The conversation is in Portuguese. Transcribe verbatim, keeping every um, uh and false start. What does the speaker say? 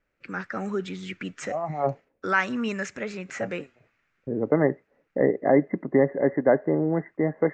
marcar um rodízio de pizza uhum. lá em Minas pra gente saber. Exatamente. É, aí, tipo, tem as, as cidades tem umas que tem as suas